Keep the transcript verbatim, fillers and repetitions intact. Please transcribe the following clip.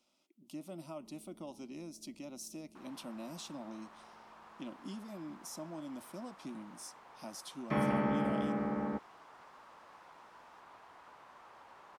given how difficult it is to get a stick internationally, you know, even someone in the Philippines has two of them, you know, and